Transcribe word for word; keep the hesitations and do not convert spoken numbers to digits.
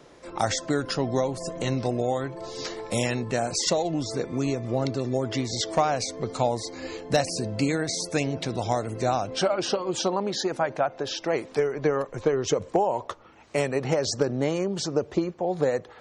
our spiritual growth in the Lord, and uh, souls that we have won to the Lord Jesus Christ, because that's the dearest thing to the heart of God. So, so, so let me see if I got this straight. There, there, there's a book, and it has the names of the people that